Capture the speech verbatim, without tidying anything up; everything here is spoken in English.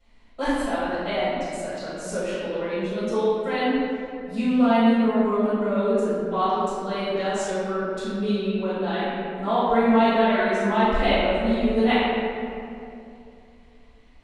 Let's have an end to such unsociable arrangements, old friend. You line the Nor Roman roads and waddle to lay the dust over to me one night, and I'll bring my diaries and my pen over to you the next.